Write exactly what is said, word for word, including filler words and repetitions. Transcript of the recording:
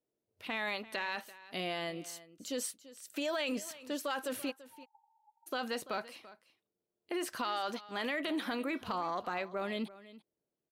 parent death, and just feelings. There's lots of feelings. Love this book. It is called Leonard and Hungry Paul by Ronan